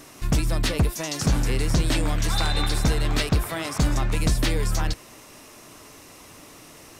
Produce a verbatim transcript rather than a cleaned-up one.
Please don't take offense, it isn't you, I'm just not interested in making friends. My biggest fear is finding